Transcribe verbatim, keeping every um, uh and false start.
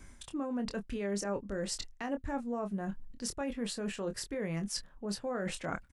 moment of Pierre's outburst, Anna Pavlovna, despite her social experience, was horror-struck.